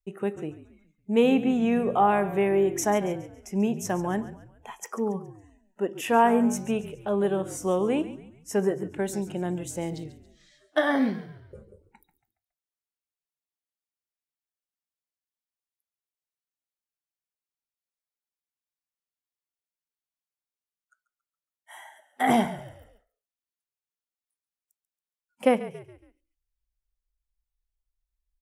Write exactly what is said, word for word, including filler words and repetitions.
quickly. Maybe you are very excited to meet someone. That's cool. But try and speak a little slowly so that the person can understand you. Okay.